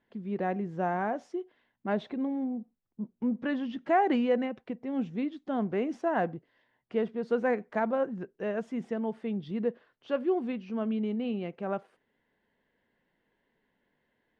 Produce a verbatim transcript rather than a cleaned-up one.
que viralizasse, mas que não me prejudicaria, né? Porque tem uns vídeos também, sabe? Que as pessoas acabam, é, assim, sendo ofendidas. Tu já viu um vídeo de uma menininha que ela